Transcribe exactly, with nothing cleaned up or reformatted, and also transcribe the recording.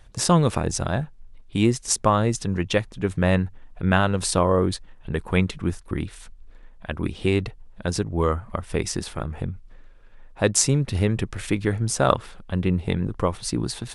The Song of Isaiah. He is despised and rejected of men, a man of sorrows and acquainted with grief. And we hid, as it were, our faces from him. Had seemed to him to prefigure himself, and in him the prophecy was fulfilled.